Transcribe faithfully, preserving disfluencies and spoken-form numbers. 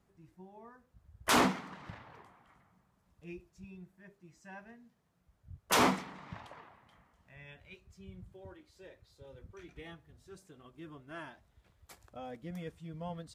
fifty-four, eighteen fifty-seven, and eighteen forty-six. So they're pretty damn consistent, I'll give them that. Uh, give me a few moments